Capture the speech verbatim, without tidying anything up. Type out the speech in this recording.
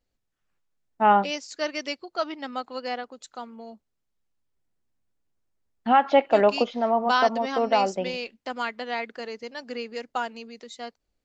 हाँ। टेस्ट करके देखो कभी नमक वगैरह कुछ कम हो। हाँ चेक कर लो, क्योंकि कुछ नमक वमक कम बाद हो में तो हमने डाल देंगे। इसमें टमाटर ऐड करे थे ना, ग्रेवी और पानी भी, तो शायद